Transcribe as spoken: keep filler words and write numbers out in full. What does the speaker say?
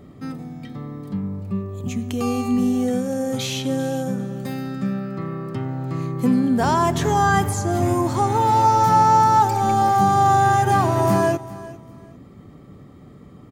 And you gave me a shove, and I tried so hard.